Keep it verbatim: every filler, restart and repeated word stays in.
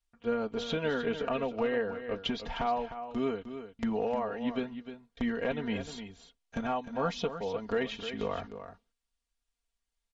The, the sinner is unaware of just how good you are, even to your enemies, and how merciful and gracious you are.